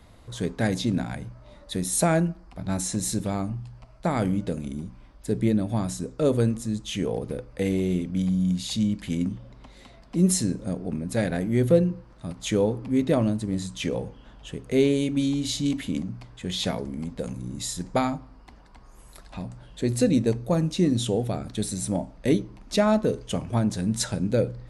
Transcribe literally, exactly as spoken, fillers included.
所以带进来，所以三把它四次方大于等于这边的话是二分之九的 a b c 平，因此呃我们再来约分啊，九约掉呢这边是九，所以 a b c 平就小于等于十八。好，所以这里的关键手法就是什么？哎，加的转换成乘的，